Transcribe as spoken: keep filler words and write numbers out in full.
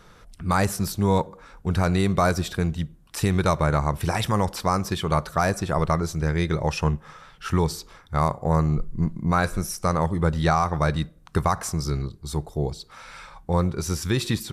meistens nur Unternehmen bei sich drin, die zehn Mitarbeiter haben. Vielleicht mal noch zwanzig oder dreißig, aber dann ist in der Regel auch schon Schluss. Ja, und meistens dann auch über die Jahre, weil die gewachsen sind so groß. Und es ist wichtig zu